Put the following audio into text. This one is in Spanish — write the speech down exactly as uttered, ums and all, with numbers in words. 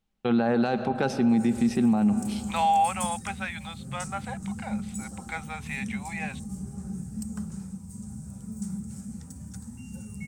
Pero la de la época sí muy difícil, mano. No, no, pues hay unos para las épocas, épocas así de lluvias.